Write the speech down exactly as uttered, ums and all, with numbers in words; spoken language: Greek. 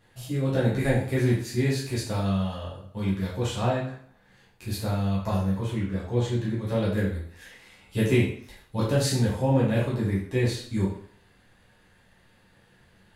Όταν υπήρχαν και διαιτησίες και στα Ολυμπιακός ΑΕΚ και στα Παναθηναϊκός Ολυμπιακός ή οτιδήποτε άλλο ντέρμπι. Γιατί όταν συνεχόμενα έρχονται διαιτητές οι οποίοι